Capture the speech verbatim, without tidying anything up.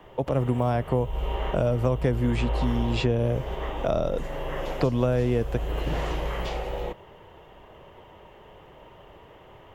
opravdu má jako uh, velké využití, že uh, tohle je tak